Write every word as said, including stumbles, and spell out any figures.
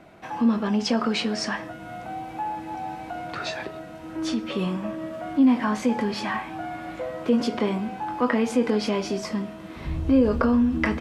我嘛帮你照顾小雪。多谢你。志平，你来甲我说多谢。顶一遍我甲你说多谢的时阵，你就讲家己。